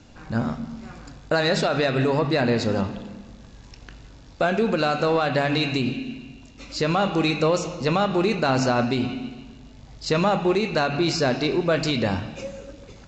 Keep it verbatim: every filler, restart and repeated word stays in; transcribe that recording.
နော်အဲ့ဒါမြတ်စွာဘုရားဘယ်လိုဟောပြလဲဆိုတော့ပန္တုပလာသောဝဒန္တိတိယမပုရိသောယမပုရိတာဇာပိယမပုရိတာပိစတိဥပဋ္ဌိတာ